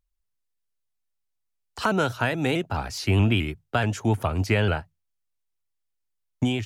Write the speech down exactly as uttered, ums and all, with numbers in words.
他们还没把行李搬出房间来。你